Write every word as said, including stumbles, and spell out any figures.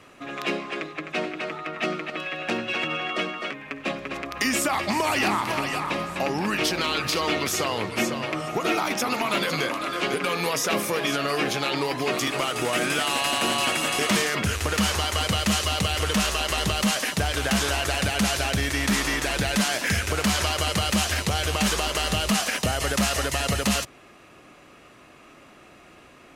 Isaac Maya, original jungle sound. What the light on the man of them there? They don't know Sir Freddy's an original, no about it, bad boy. Lord, hit them. But the bye bye bye bye bye bye bye. But the bye bye bye bye bye. Die die die die die die die die die die die die die. But the bye bye bye bye bye. Bye the bye the bye bye bye bye. Bye but the bye but the bye but the bye.